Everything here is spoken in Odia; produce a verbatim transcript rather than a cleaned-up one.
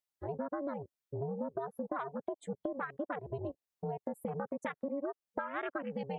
ମୁଁ ମୋ ବସ୍ ଙ୍କୁ ଆଉ ଗୋଟେ ଛୁଟି ମାଗି ପାରିବିନି, ହୁଏତ ସେ ମତେ ଚାକିରିରୁ ବାହାର କରିଦେବେ।